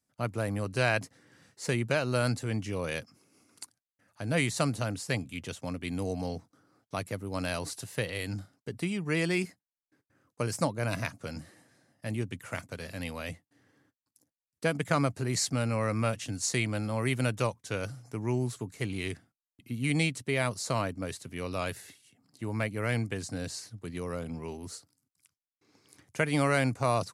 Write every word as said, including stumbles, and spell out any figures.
I blame your dad, so you better learn to enjoy it. I know you sometimes think you just want to be normal, like everyone else, to fit in, but do you really? Well, it's not going to happen, and you'd be crap at it anyway. Don't become a policeman or a merchant seaman or even a doctor. The rules will kill you. You need to be outside most of your life. You will make your own business with your own rules. Treading your own path